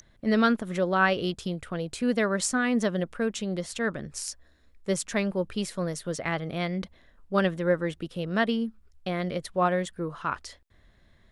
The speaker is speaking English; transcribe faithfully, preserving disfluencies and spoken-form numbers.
In the month of July eighteen twenty-two, there were signs of an approaching disturbance. This tranquil peacefulness was at an end. One of the rivers became muddy, and its waters grew hot.